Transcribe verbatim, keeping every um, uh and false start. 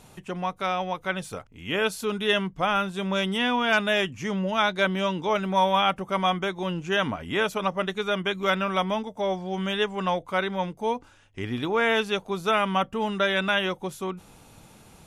cha mwaka wa Kanisa. Yesu ndiye mpanzi mwenyewe anayejimwaga miongoni mwa watu kama mbegu njema. Yesu anapandikiza mbegu ya neno la Mungu kwa uvumilivu na ukarimu mkuu ili liweze kuzaa matunda yanayokusudiwa.